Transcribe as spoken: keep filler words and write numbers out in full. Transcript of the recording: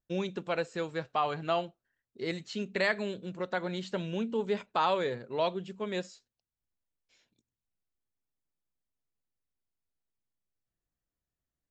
muito para ser overpower, não. Ele te entrega um, um protagonista muito overpower logo de começo.